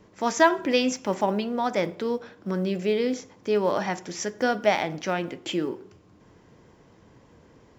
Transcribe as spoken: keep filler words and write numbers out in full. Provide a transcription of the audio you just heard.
for some planes performing more than two manoeuvres they will have to circle back and join the queue